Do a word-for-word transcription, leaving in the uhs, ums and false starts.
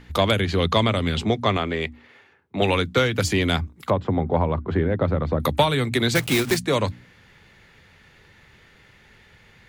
kaverisi oli kameramies mukana, niin mulla oli töitä siinä katsomon kohdalla, kun siinä ekassa erässä aika paljonkin, niin se kiltisti odottaa.